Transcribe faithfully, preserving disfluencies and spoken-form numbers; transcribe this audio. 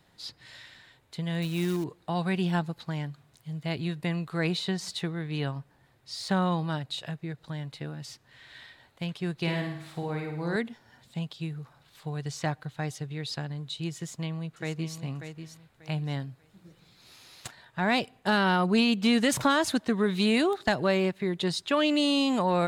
to know you already have a plan and that you've been gracious to reveal so much of your plan to us. Thank you again for your word. Thank you for the sacrifice of your Son. In Jesus' name we pray these things. Amen. All right, uh, we do this class with the review. That way, if you're just joining or